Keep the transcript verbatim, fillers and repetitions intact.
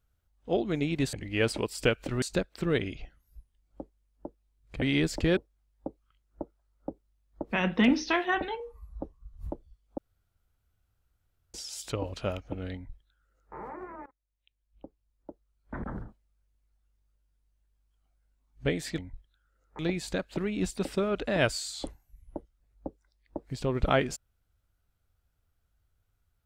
All we need is to guess what step three. Step three. Can you guess, kid? Bad things start happening? Start happening. Basically, step three is the third S. We start with I.